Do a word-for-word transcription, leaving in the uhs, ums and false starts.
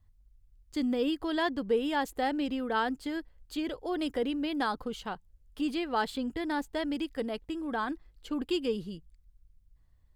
Chennai Cola Dubai आस्तै मेरी उड़ान च चिर होने करी में नाखुश हा की जे वाशिंगटन आस्तै मेरी कनैक्टिंग उड़ान छुड़की गेई ही।